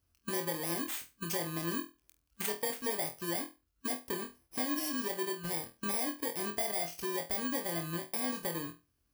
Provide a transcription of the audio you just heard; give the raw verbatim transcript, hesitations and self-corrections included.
Netherlands, Germany Czechoslovakia ಮತ್ತು ಹಂಗೇರಿಯ ವಿರುದ್ಧ ನಾಲ್ಕು ಅಂತಾರಾಷ್ಟ್ರೀಯ ಪಂದ್ಯಗಳನ್ನು ಆಡಿದರು.